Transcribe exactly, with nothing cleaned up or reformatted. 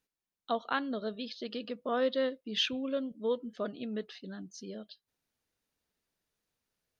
Auch andere wichtige Gebäude wie Schulen wurden von ihm mitfinanziert.